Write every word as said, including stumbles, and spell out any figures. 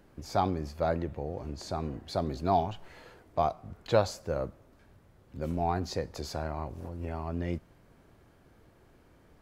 Some is valuable and some some is not, but just the the mindset to say, oh well, yeah, I need